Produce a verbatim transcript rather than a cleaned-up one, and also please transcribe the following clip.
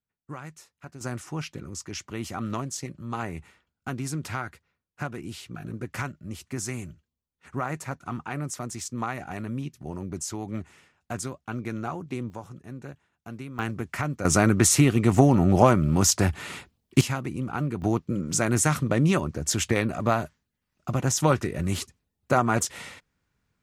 Wright hatte sein Vorstellungsgespräch am neunzehnten Mai. An diesem Tag habe ich meinen Bekannten nicht gesehen. Wright hat am einundzwanzigsten Mai eine Mietwohnung bezogen, also an genau dem Wochenende, an dem mein Bekannter seine bisherige Wohnung räumen musste. Ich habe ihm angeboten, seine Sachen bei mir unterzustellen, aber, aber das wollte er nicht. Damals,